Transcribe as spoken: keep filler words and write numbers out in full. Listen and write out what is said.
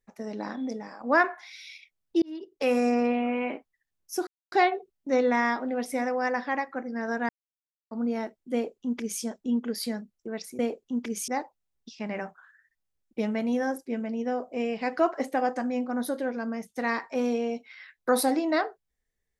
parte de la, de la U A M, y eh, Sujén de la Universidad de Guadalajara, coordinadora de la comunidad de inclusión, inclusión diversidad, de inclusividad y género. Bienvenidos, bienvenido eh, Jacob. Estaba también con nosotros la maestra eh, Rosalina,